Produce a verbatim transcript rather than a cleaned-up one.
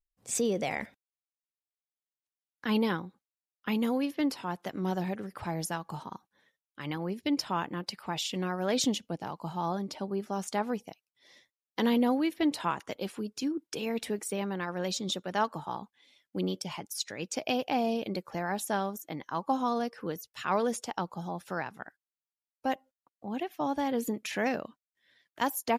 See you there. I know. I know we've been taught that motherhood requires alcohol. I know we've been taught not to question our relationship with alcohol until we've lost everything. And I know we've been taught that if we do dare to examine our relationship with alcohol, we need to head straight to A A and declare ourselves an alcoholic who is powerless to alcohol forever. But what if all that isn't true? That's